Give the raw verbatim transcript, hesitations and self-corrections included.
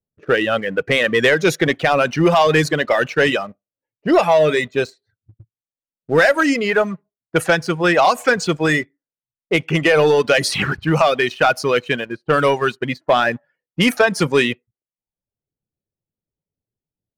Trae Young in the paint. I mean, they're just going to count on Drew Holiday's going to guard Trae Young. Drew Holiday just, wherever you need him defensively, offensively, it can get a little dicey with Drew Holiday's shot selection and his turnovers, but he's fine. Defensively,